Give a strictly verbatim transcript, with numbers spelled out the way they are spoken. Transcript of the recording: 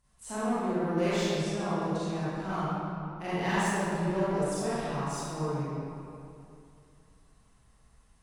Some of your relations know that you have come and ask them to build a sweat house for you.